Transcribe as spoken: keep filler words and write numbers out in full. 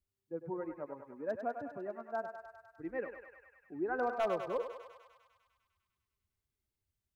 del pulverizador, porque si lo hubiera hecho antes podía mandar, primero, hubiera levantado los dos,